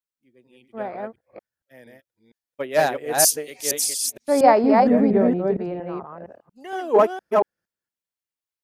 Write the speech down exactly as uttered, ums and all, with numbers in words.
you can eat right. And it, but yeah, it's it gets. So yeah, you really don't need to be in an honest. No, I.